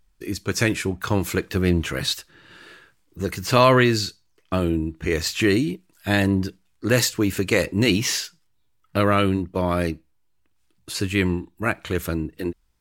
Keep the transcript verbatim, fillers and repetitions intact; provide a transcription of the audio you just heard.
is potential conflict of interest. The Qataris own P S G, and lest we forget, Nice are owned by Sir Jim Ratcliffe and, and